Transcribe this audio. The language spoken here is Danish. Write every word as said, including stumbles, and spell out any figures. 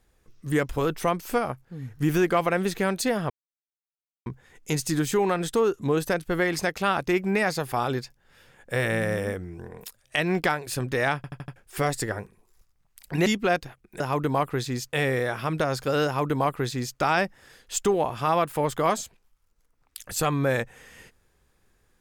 Vi har prøvet Trump før. Mm. Vi ved godt, hvordan vi skal håndtere ham. Institutionerne stod, modstandsbevægelsen er klar, det er ikke nær så farligt. Øh, anden gang, som det er første gang. Neblat, How Democracies, øh, ham der har skrevet How Democracies Die, stor Harvard-forsker også, som øh,